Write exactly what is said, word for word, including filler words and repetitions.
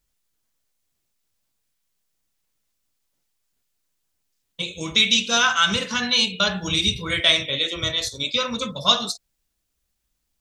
OTT का आमिर खान ने एक बात बोली थी थोड़े टाइम पहले जो मैंने सुनी थी और मुझे बहुत